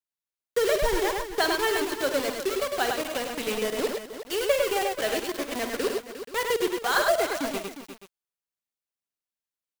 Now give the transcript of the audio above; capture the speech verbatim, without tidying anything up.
సులభంగా సంభాళించుకోగల చిన్న fibre glass సిలిండర్ను ఇండియన్ గ్యాస్ ప్రవేశపెట్టినప్పుడు నాకు ఇది బాగా నచ్చింది.